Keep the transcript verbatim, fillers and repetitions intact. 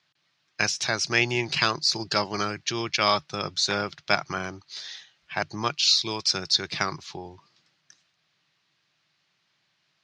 As Tasmanian Council Governor George Arthur observed, Batman had much slaughter to account for.